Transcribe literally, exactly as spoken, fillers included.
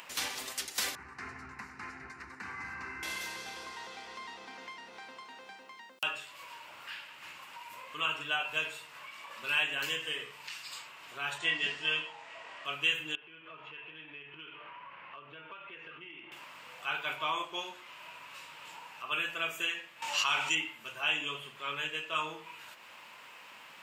पुनः जिला अध्यक्ष बनाए जाने से राष्ट्रीय नेतृत्व, प्रदेश नेतृत्व और क्षेत्रीय नेतृत्व और जनपद के सभी कार्यकर्ताओं को अपने तरफ से हार्दिक बधाई और शुभकामनाएं देता हूं।